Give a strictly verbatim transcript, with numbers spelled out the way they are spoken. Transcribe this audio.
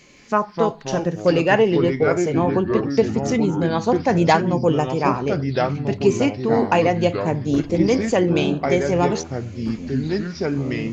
fatto, fatto cioè per apposta per collegare le due collegare cose, le no? due Col per- cose, no? Col perfezionismo è una sorta di danno perfezionismo è una sorta collaterale, di danno perché se tu hai collaterale, l'A D H D, perché se tu hai tendenzialmente sei una persona l'A D H D, tendenzialmente